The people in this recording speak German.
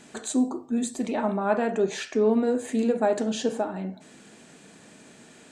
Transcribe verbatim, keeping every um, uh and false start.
Im Rückzug büßte die Armada durch Stürme viele weitere Schiffe ein.